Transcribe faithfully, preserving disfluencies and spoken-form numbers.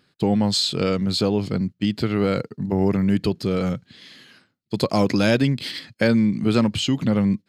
Thomas, uh, mezelf en Pieter, wij behoren nu tot, uh, tot de oud-leiding. En we zijn op zoek naar een